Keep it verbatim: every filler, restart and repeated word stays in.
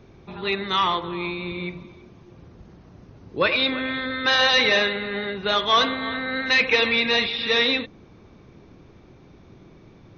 عظيم وإما ينزغنك من الشيطان